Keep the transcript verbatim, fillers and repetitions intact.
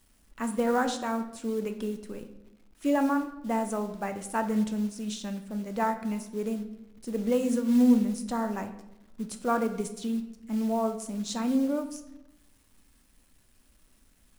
as they rushed out through the gateway. Philammon, dazzled by the sudden transition from the darkness within to the blaze of moon and starlight, which flooded the street and walls and shining roofs,